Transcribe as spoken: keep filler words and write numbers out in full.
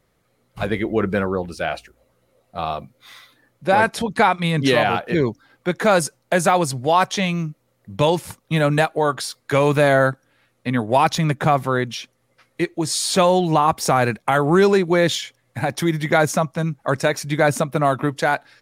I think it would have been a real disaster. Um, That's like, what got me in trouble yeah, too, it, because as I was watching both, you know, networks go there and you're watching the coverage, it was so lopsided. I really wish, and I tweeted you guys something or texted you guys something in our group chat.